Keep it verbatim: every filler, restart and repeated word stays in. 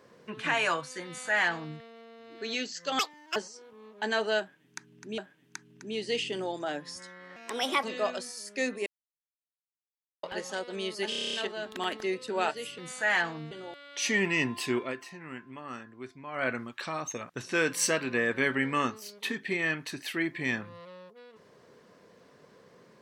and chaos in sound. We use Skype as another mu musician almost. And we haven't got a Scooby what this other musician might do to us. Sound. Tune in to Itinerant Mind with Morad and MacArthur the third Saturday of every month, two p m to three p m